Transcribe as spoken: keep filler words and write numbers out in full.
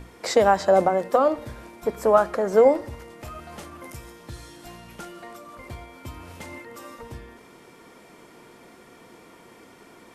קשירה של הבריטון בצורה כזו.